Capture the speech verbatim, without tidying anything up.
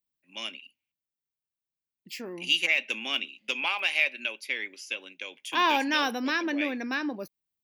money. True. He had the money. The mama had to know Terry was selling dope too. Oh There's no, no the mama way. knew, and the mama was